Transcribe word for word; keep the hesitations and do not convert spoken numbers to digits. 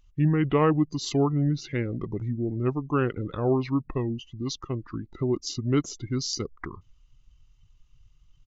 He may die with the sword in his hand, but he will never grant an hour's repose to this country till it submits to his scepter."